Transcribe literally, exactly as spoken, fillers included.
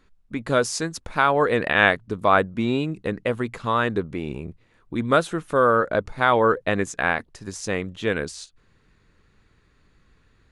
Because since power and act divide being and every kind of being, we must refer a power and its act to the same genus.